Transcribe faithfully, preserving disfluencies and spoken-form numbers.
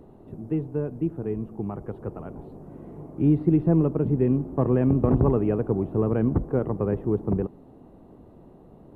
des de diferents comarques catalanes. I si li sembla, president, parlem doncs de la diada que avui celebrem, que, repeteixo, és també la...